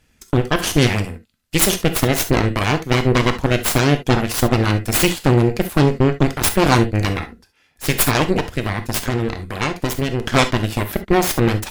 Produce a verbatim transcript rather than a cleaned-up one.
und Abschnierungen. Diese Spezialisten am Berg werden bei der Polizei durch sogenannte Sichtungen gefunden und Aspiranten genannt. Sie zeigen ihr privates Können am Berg, das neben körperlicher Fitness und